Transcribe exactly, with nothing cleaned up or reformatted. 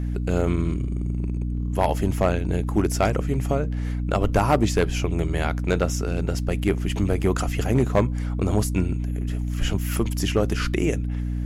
ähm, war auf jeden Fall eine coole Zeit auf jeden Fall. Aber da habe ich selbst schon gemerkt, ne, dass, äh, dass bei Ge- ich bin bei Geografie reingekommen und da mussten schon fünfzig Leute stehen.